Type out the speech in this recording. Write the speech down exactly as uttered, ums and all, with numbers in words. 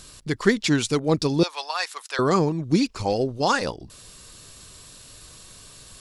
The creatures that want to live a life of their own we call wild.